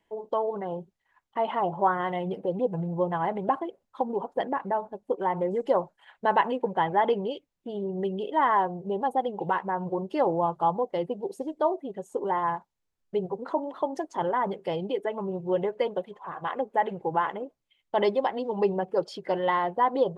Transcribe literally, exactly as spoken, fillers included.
ô tô này hay Hải Hòa này, những cái điểm mà mình vừa nói ở miền Bắc ấy không đủ hấp dẫn bạn đâu. Thật sự là nếu như kiểu mà bạn đi cùng cả gia đình ý, thì mình nghĩ là nếu mà gia đình của bạn mà muốn kiểu ờ, có một cái dịch vụ xe buýt tốt thì thật sự là mình cũng không không chắc chắn là những cái địa danh mà mình vừa nêu tên có thể thỏa mãn được gia đình của bạn ấy. Còn nếu như bạn đi một mình mà kiểu chỉ cần là ra biển